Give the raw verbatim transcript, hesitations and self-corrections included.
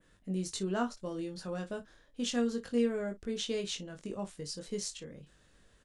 In these two last volumes, however, he shows a clearer appreciation of the office of history.